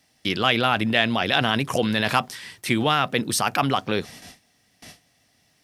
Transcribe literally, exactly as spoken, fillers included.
ไล่ล่าดินแดนใหม่และอาณานิคมเนี่ยนะครับถือว่าเป็นอุตสาหกรรมหลักเลย